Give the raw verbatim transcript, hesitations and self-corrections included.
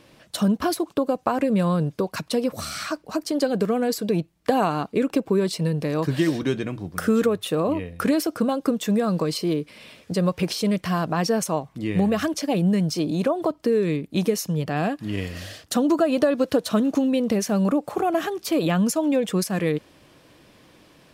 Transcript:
전파 속도가 빠르면 또 갑자기 확 확진자가 늘어날 수도 있다. 이렇게 보여지는데요. 그게 우려되는 부분이죠. 그렇죠. 예. 그래서 그만큼 중요한 것이 이제 뭐 백신을 다 맞아서 예. 몸에 항체가 있는지 이런 것들이겠습니다. 예. 정부가 이달부터 전 국민 대상으로 코로나 항체 양성률 조사를